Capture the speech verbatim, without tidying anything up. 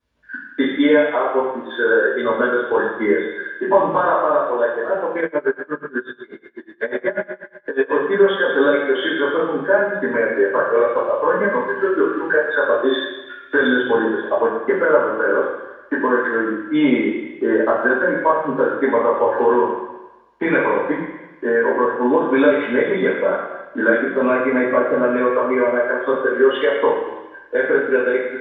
στοιχεία από τις ε, Ηνωμένες Πολιτείες. Υπάρχουν πάρα, πάρα πολλά κενά, τα οποία κατευθύνονται στη συνέχεια. Ο κύριος Κασελάκης και ο ΣΥΡΙΖΑ που έχουν κάνει τη μέρη επαφή όλα αυτά τα χρόνια, νομίζω ότι οφείλουν κάποιες απαντήσεις στους Έλληνες πολίτες. Από εκεί και πέρα, βεβαίως, στην προεκλογική ε, ατζέντα υπάρχουν τα ζητήματα που αφορούν την Ευρώπη. Ε, ο Πρωθυπουργός μιλάει συνέχεια για αυτά. Μιλάει για τον ανάγκη να υπάρχει ένα νέο ταμείο ανάκαμψης, να τελειώσει αυτό. Έφερε τριάντα έξι